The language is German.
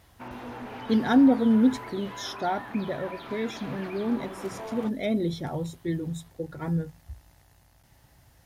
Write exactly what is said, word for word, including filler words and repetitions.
In anderen Mitgliedstaaten der Europäischen Union existieren ähnliche Ausbildungsprogramme.